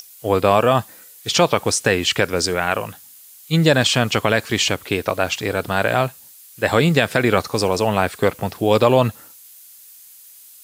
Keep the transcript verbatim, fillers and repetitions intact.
oldalra, és csatlakozz te is kedvező áron. Ingyenesen csak a legfrissebb két adást éred már el, de ha ingyen feliratkozol az onlifekör pont hu oldalon,